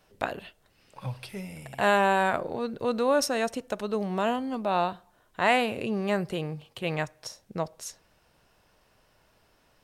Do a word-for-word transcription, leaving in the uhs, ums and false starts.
Okej. Okay. Uh, och, och då så jag tittar på domaren och bara, nej, ingenting kring att något